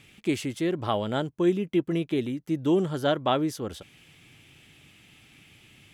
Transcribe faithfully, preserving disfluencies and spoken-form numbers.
केशीचेर भावनान पयली टिपणी केली ती दोन हजार बावीस वर्सा.